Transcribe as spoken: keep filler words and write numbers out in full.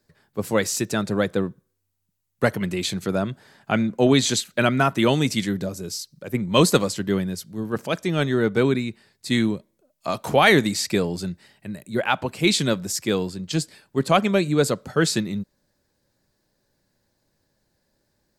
before I sit down to write the recommendation for them. I'm always just, and I'm not the only teacher who does this. I think most of us are doing this. We're reflecting on your ability to acquire these skills and, and your application of the skills. And just, we're talking about you as a person in